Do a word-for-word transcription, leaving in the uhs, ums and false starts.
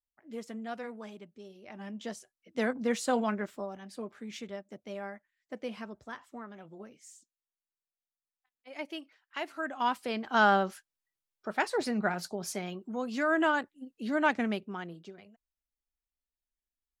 there's another way to be. And I'm just, they're, they're so wonderful. And I'm so appreciative that they are, that they have a platform and a voice. I, I think I've heard often of professors in grad school saying, well, you're not, you're not going to make money doing that.